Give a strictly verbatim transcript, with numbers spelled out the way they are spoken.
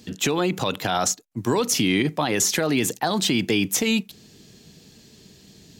The Joy Podcast, brought to you by Australia's L G B T